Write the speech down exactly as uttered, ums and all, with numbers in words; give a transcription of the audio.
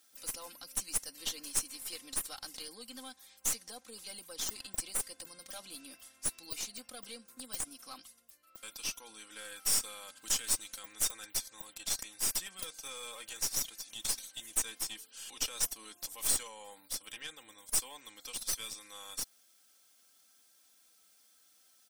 По словам активиста движения «Сети фермерства» Андрея Логинова, всегда проявляли большой интерес к этому направлению. С площадью проблем не возникло. Эта школа является участником национальной технологической инициативы, это агентство стратегических инициатив, участвует во всем современном, инновационном и то, что связано с